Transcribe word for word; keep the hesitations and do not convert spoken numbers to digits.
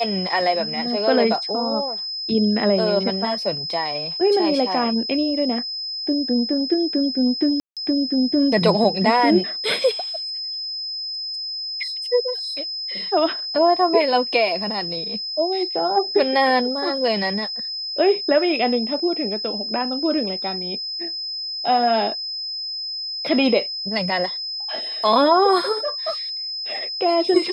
นอะไรแบบเนี้ยฉันก็ก็เลยชอเลยแบบโอ้บอินอะไรอเออย่างเงี้ยใช่ปะมันน่าสนใจเฮ้ยมันใช่ใช่มีรายการไอ้นี่ด้วยนะตึงตึงตึงตึงตึงตึงตึงตึงตึงตึงตึงกระจกหตึงตึงตึง กด้าน แต่ว่าเออทำไมเราแก่ขนาดนี้โอ้ my god มันนานมากเลยนั้นอะเอ้ยแล้วมีอีกอันหนึ่งถ้าพูดถึงกระจกหกด้านต้องพูดถึงรายการนี้เอ่อคดีเด็ด รายการละอ๋อ แกฉัน